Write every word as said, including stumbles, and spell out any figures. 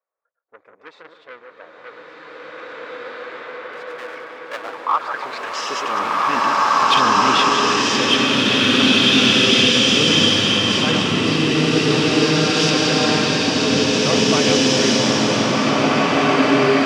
When conditions change like and when obstacles consistently hinder determination of the session, don't find out the real